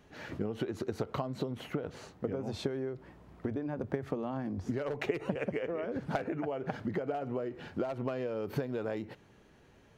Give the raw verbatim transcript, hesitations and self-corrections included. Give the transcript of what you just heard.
You know, so it's, it's a constant stress. But that's to show you, we didn't have to pay for limes. Yeah, okay. Right? I didn't want, because that's my, that's my uh, thing that I,